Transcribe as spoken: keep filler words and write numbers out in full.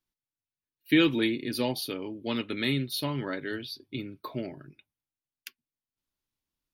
Fieldley is also one of the main songwriters in Korn.